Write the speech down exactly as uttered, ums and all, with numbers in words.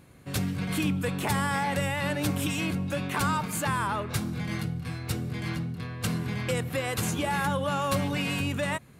Keep the cat in and keep the cops out. If it's yellow, leave it.